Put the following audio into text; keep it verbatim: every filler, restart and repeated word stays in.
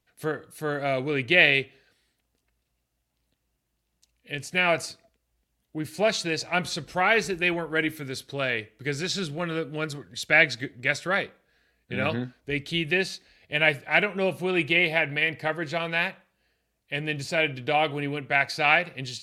for for uh, Willie Gay. It's now it's we flushed this. I'm surprised that they weren't ready for this play because this is one of the ones where Spags guessed right. You know, mm-hmm. they keyed this, and I I don't know if Willie Gay had man coverage on that, and then decided to dog when he went backside and just